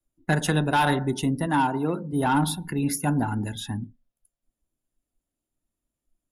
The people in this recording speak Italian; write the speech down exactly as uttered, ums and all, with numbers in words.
per celebrare il bicentenario di Hans Christian Andersen.